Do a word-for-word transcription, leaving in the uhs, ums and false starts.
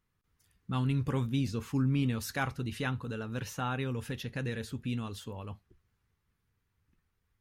Ma un improvviso, fulmineo scarto di fianco dell'avversario lo fece cadere supino al suolo.